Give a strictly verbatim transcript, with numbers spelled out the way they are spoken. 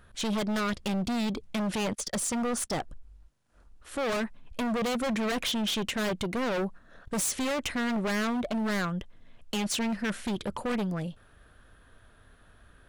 she had not, indeed, advanced a single step. For, in whatever direction she tried to go, the sphere turned round and round, answering her feet accordingly.